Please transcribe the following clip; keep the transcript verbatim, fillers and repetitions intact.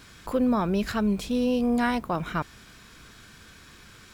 คุณหมอมีคำที่ง่ายกว่าหับ